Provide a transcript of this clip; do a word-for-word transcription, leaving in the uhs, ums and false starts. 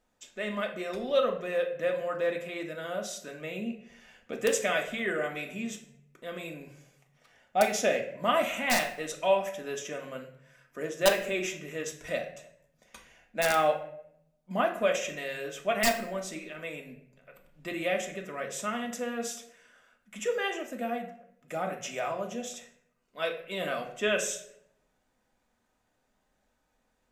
They might be a little bit more dedicated than us, than me. But this guy here, I mean, he's, I mean, like I say, my hat is off to this gentleman for his dedication to his pet. Now, my question is, what happened once he, I mean, did he actually get the right scientist? Could you imagine if the guy got a geologist? Like, you know, just